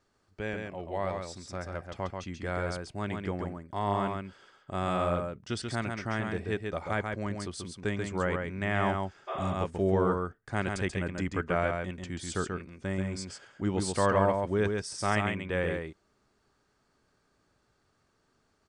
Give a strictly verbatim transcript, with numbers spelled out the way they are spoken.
been a while since I have talked to you guys, plenty going on. Uh, just kind of trying to hit the high points of some things right now uh, before kind of taking a deeper dive into certain things. We will start off with signing day.